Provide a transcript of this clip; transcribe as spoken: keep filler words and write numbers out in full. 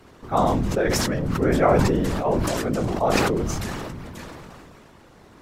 Um, the extreme majority of quantum particles